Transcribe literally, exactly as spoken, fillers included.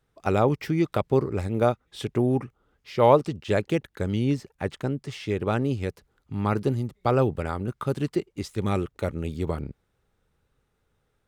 علاوٕ چھُ یہِ کپُر لہنگا، سٹول، شال تہٕ جیکٹ، قمیض، اچکن تہٕ شیروانی ہٮ۪تھ مردن ہٕنٛدۍ پَلو بناونہٕ خٲطرٕ تہِ استعمال کرنہٕ یِوان۔